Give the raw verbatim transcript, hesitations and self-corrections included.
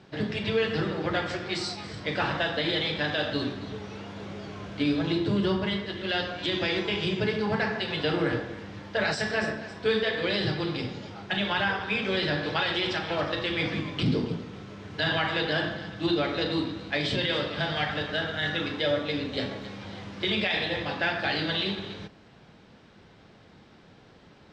तू किती वेळ धरून उभं टाकू शकतेस? एका हातात दही आणि एका हातात दूध. ती म्हणली तू जोपर्यंत तुला जे पाहिजे ते घेईपर्यंत उभं टाकते मी जरूर आहे. तर असं कर, तू एकदा डोळे झाकून घे आणि मला मी डोळे झाकतो, मला जे चांगलं वाटतं ते मी घेतो. धन वाटलं धन, दूध वाटलं दूध, ऐश्वर्य धन वाटलं धन, नाहीतर विद्या वाटली विद्या. तिने काय केलं? माता काळी म्हणली